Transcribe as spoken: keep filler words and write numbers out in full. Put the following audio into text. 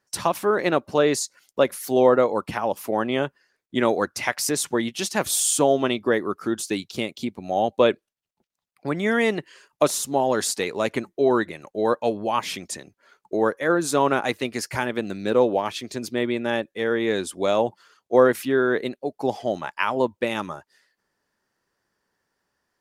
tougher in a place like Florida or California, you know, or Texas, where you just have so many great recruits that you can't keep them all. But when you're in a smaller state like an Oregon or a Washington or Arizona, I think is kind of in the middle. Washington's maybe in that area as well. Or if you're in Oklahoma, Alabama,